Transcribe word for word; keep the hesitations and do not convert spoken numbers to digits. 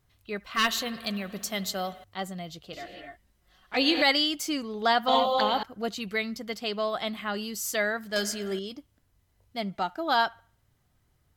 your passion, and your potential as an educator. Are you ready to level up what you bring to the table and how you serve those you lead? Then buckle up,